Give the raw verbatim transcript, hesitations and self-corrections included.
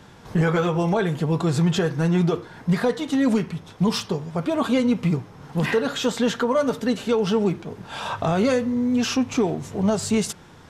Я когда был маленький, был такой замечательный анекдот. Не хотите ли выпить? Ну что, во-первых, я не пил. Во-вторых, еще слишком рано, в-третьих, я уже выпил. А я не шучу. У нас есть